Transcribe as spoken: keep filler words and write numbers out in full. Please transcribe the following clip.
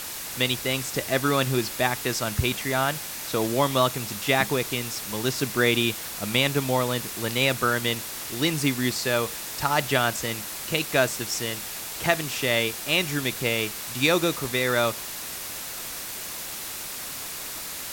Many thanks to everyone who has backed us on Patreon. So a warm welcome to Jack Wickens, Melissa Brady, Amanda Moreland, Linnea Berman, Lindsay Russo, Todd Johnson, Kate Gustafson, Kevin Shea, Andrew McKay, Diogo Cravero,